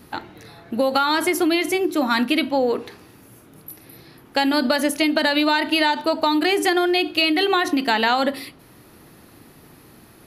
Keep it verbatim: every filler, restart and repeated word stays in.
गोगांव से सुमेर सिंह चौहान की report. Kannauj bus stand पर रविवार की रात को कांग्रेस जनों ने कैंडल मार्च निकाला और